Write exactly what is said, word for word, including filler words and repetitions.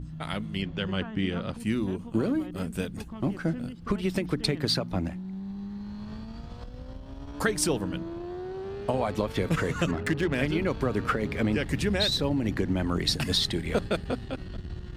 I mean, there might be a, a few. Really? Uh, that. Okay. Uh, Who do you think would take us up on that? Craig Silverman. Oh, I'd love to have Craig come on. Could you imagine? And you know Brother Craig. I mean, yeah, could you imagine? So many good memories in this studio.